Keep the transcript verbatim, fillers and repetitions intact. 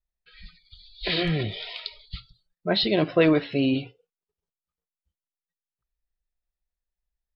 I'm actually going to play with the